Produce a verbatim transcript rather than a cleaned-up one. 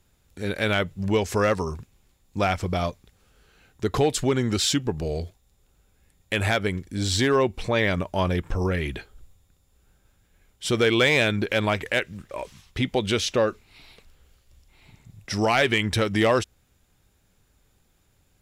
and, and I will forever laugh about the Colts winning the Super Bowl and having zero plan on a parade. So they land, and like people just start driving to the R.